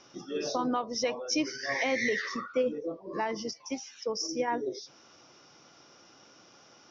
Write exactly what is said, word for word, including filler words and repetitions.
Son objectif est l'équité, la justice sociale.